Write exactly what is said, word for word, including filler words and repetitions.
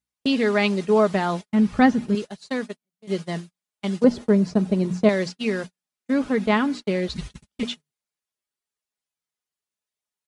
Peter rang the doorbell, and presently a servant admitted them, and whispering something in Sarah's ear, drew her downstairs into the kitchen.